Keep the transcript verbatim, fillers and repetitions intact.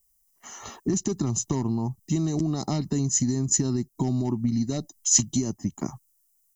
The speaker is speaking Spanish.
Este trastorno tiene una alta incidencia de comorbilidad psiquiátrica.